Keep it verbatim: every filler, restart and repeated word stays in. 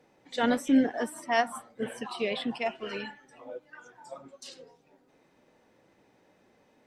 Jonathan assessed the situation carefully.